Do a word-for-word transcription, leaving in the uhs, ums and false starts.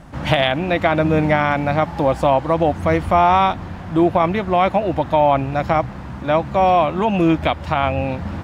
แผนในการดำเนินงานนะครับตรวจสอบระบบไฟฟ้าดูความเรียบร้อยของอุปกรณ์นะครับแล้วก็ร่วมมือกับทาง